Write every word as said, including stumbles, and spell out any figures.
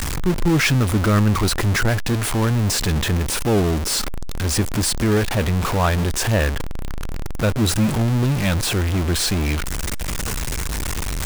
The portion of the garment was contracted for an instant in its folds, as if the spirit had inclined its head. That was the only answer he received.